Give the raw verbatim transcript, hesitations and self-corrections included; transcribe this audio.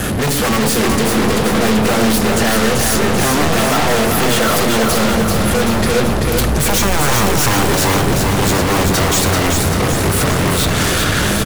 This one obviously is different because the plane goes to the terrace. That whole fish out of water really good. The fish out of water is always a